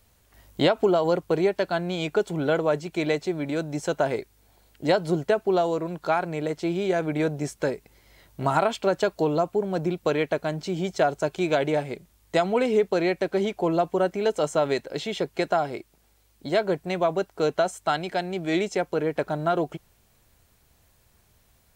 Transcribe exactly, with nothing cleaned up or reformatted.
या पुलावर पर्यटकांनी एकच हुल्लडबाजी केल्याचे व्हिडिओत दिसत आहे। या झुलत्या पुलावरून कार नेल्याचेही या व्हिडिओत दिसतंय। महाराष्ट्राच्या कोल्हापूरमधील पर्यटकांची ही चारचाकी गाडी आहे, त्यामुळे हे पर्यटकही कोल्हापुरातीलच असावेत अशी शक्यता आहे। या घटनेबाबत कळताच स्थानिकांनी वेळीच या पर्यटकांना रोखले।